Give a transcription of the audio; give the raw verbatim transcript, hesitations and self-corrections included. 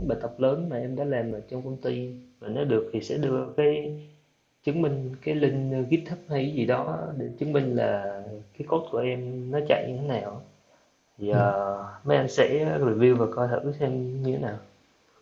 bài tập lớn mà em đã làm ở trong công ty, và nếu được thì sẽ đưa cái chứng minh, cái link GitHub hay gì đó để chứng minh là cái code của em nó chạy như thế nào. Thì uh, mấy anh sẽ review và coi thử xem như thế nào.